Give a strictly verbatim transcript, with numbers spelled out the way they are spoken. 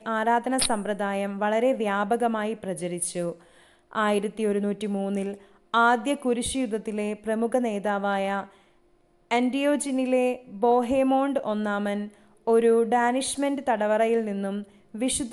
ആരാധന സമ്പ്രദായം വളരെ വ്യാപകമായി പ്രചരിച്ചു. ആയിരത്തി ഒരുന്നൂറ്റി മൂന്നിൽ ആദ്യ കുരിശുയുദ്ധത്തിലെ പ്രമുഖ നേതാവായ ആന്റിയോജിനിലെ ബോഹേമോണ്ട് ഒന്നാമൻ ഒരു ഡാനിഷ്മെന്റ് തടവറയിൽ നിന്നും വിശുദ്ധ